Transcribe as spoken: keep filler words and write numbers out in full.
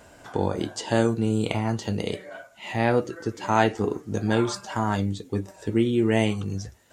Boy Tony Anthony held the title the most times with three reigns.